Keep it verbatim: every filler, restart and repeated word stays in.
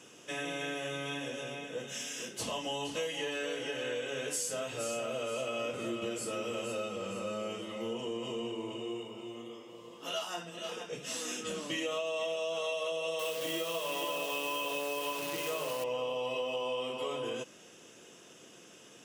تا موقع سحر بزن حالا همه بیا بیا